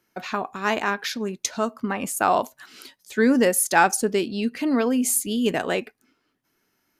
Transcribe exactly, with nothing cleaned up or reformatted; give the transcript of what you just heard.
of how I actually took myself through this stuff so that you can really see that, like,